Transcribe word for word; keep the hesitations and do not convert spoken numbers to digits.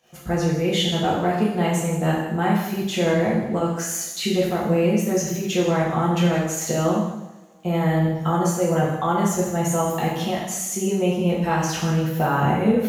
preservation, about recognizing that my future looks two different ways. There's a future where I'm on drugs still. And honestly, when I'm honest with myself, I can't see making it past twenty-five.